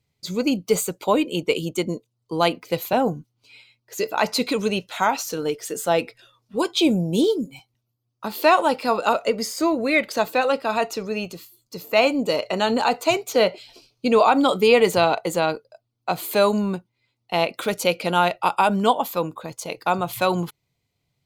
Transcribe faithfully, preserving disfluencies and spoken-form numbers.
was really disappointed that he didn't like the film. Because I took it really personally, because it's like, what do you mean? I felt like I, I, it was so weird, because I felt like I had to really def- defend it. And I, I tend to, you know, I'm not there as a as a, a film uh, critic, and I, I, I'm not a film critic. I'm a film